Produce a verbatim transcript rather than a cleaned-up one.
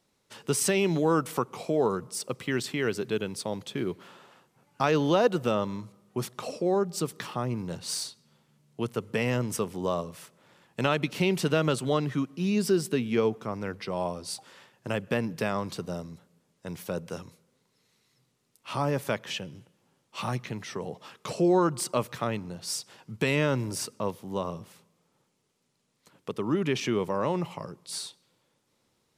The same word for cords appears here as it did in Psalm two. I led them with cords of kindness, with the bands of love. And I became to them as one who eases the yoke on their jaws, and I bent down to them and fed them. High affection, high control, cords of kindness, bands of love. But the root issue of our own hearts